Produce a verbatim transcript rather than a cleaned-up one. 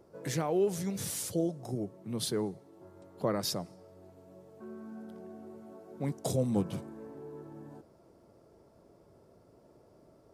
já houve um fogo no seu coração, um incômodo.